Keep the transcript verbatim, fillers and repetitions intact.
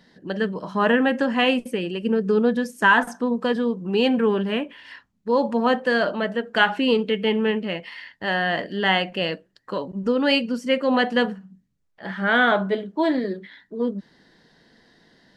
मतलब हॉरर में तो है ही सही, लेकिन वो दोनों जो सास बहू का जो मेन रोल है वो बहुत अ, मतलब काफी एंटरटेनमेंट है, अ, लायक है। को- दोनों एक दूसरे को मतलब, हाँ बिल्कुल। वो